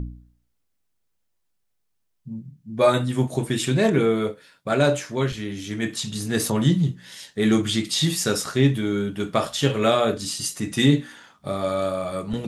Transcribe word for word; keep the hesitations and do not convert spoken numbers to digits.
Bah, niveau professionnel, euh, bah là, tu vois, j'ai, j'ai mes petits business en ligne et l'objectif, ça serait de, de partir là d'ici cet été, euh,